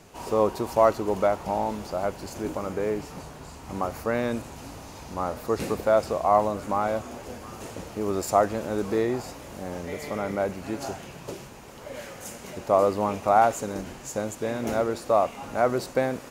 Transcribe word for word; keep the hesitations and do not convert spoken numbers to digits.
So too far to go back home, so I have to sleep on a base. And my friend, my first professor, Arlen Maya, he was a sergeant at the base, and that's when I met jiu-jitsu. He taught us one class, and then since then, never stopped. Never spent